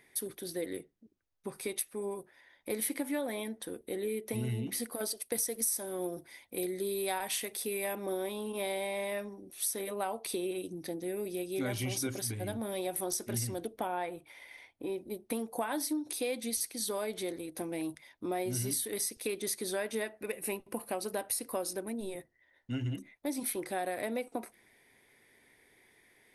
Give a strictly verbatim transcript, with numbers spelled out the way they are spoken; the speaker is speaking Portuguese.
surtos dele. Porque, tipo, ele fica violento, ele tem Uhum. psicose de perseguição, ele acha que a mãe é sei lá o quê, entendeu? E aí ele Agente do avança pra cima da F B I. mãe, avança pra cima Uhum. do pai. E, e tem quase um quê de esquizoide ali também. Mas Uhum. isso, esse quê de esquizoide é- vem por causa da psicose da mania. Uhum. Mas enfim, cara, é meio complicado.